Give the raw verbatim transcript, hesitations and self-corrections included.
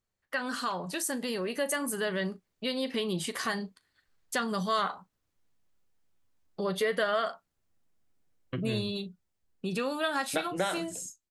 刚好就身边有一个这样子的人愿意陪你去看，这样的话，我觉得嗯嗯，你你就让他去那那咯先。